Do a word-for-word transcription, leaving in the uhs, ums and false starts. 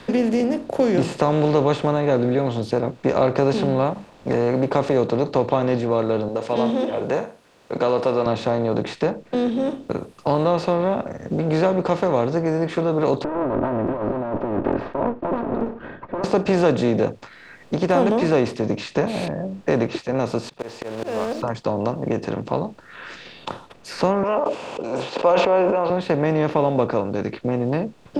Bildiğini koyun. İstanbul'da başıma geldi biliyor musun Serap? Bir arkadaşımla e, bir kafeye oturduk. Tophane civarlarında falan Hı -hı. bir yerde. Galata'dan aşağı iniyorduk işte. Hı -hı. Ondan sonra bir güzel bir kafe vardı. Dedik şurada bir oturalım. Hani biraz da muhabbet ederiz falan. Burası da pizzacıydı. İki tane tamam. de pizza istedik işte. E, dedik işte nasıl spesiyeliniz evet. varsa işte ondan getirin falan. Sonra sipariş verdikten sonra şey menüye falan bakalım dedik. Menüne. Hı